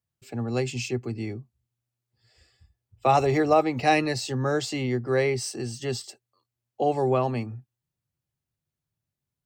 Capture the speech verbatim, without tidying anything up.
in a relationship with you. Father, your loving kindness, your mercy, your grace is just overwhelming.